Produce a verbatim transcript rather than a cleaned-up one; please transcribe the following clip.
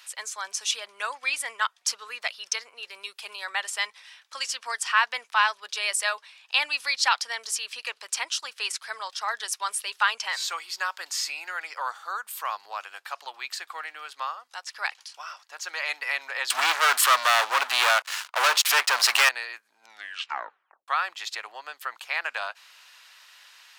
insulin, so she had no reason not to believe that he didn't need a new kidney or medicine. Police reports have been filed with J S O, and we've reached out to them to see if he could potentially face criminal charges once they find him. So he's not been seen or any or heard from, what, in a couple of weeks, according to his mom? That's correct. Wow, that's amazing. And, and as we heard from uh, one of the uh, alleged victims, again, uh, crime just yet, a woman from Canada.